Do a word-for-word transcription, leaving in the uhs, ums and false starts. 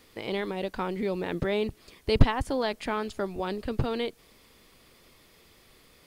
the inner mitochondrial membrane, they pass electrons from one component